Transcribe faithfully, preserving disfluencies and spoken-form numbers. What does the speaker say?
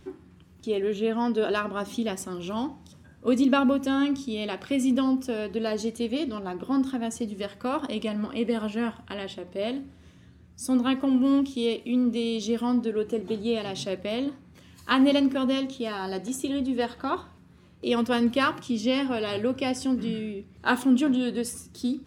qui est le gérant de l'Arbre à Fil à Saint-Jean. Odile Barbotin, qui est la présidente de la G T V, dans la Grande Traversée du Vercors, également hébergeur à La Chapelle. Sandra Cambon, qui est une des gérantes de l'hôtel Bélier à La Chapelle. Anne-Hélène Cordel, qui est à la distillerie du Vercors. Et Antoine Carpe, qui gère la location du... à fondure de, de ski